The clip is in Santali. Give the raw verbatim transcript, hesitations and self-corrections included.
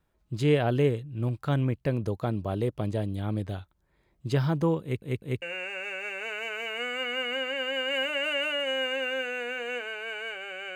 ᱡᱮ ᱟᱞᱮ ᱱᱚᱝᱠᱟᱱ ᱢᱤᱫᱴᱟᱝ ᱫᱳᱠᱟᱱ ᱵᱟᱞᱮ ᱯᱟᱸᱡᱟ ᱧᱟᱢ ᱮᱫᱟ ᱡᱟᱦᱟᱸ ᱫᱚ ᱮᱠᱟᱞ